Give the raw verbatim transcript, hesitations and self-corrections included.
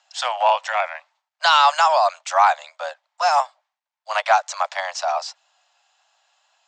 So while driving? No, not while I'm driving, but, well, when I got to my parents' house.